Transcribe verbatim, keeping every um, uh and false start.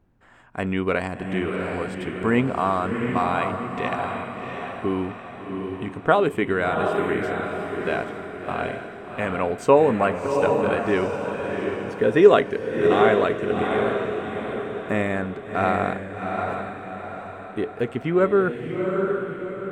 I knew what I had to do, and it was to bring on my dad, who you can probably figure out is the reason that I am an old soul and like the stuff that I do. It's because he liked it, and I liked it immediately. And, uh, it, like, if you ever...